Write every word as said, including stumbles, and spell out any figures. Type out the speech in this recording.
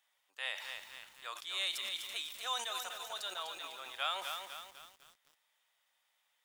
네, 여기에 이제 밑에 이태원역에서 뿜어져 나오는 인원이랑